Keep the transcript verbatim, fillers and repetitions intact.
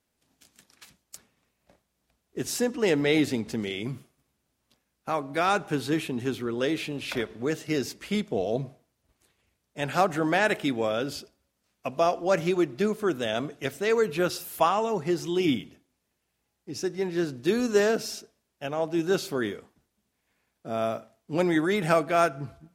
It's simply amazing to me how God positioned his relationship with his people and how dramatic he was about what he would do for them if they would just follow his lead. He said, you know, just do this and I'll do this for you. Uh, when we read how God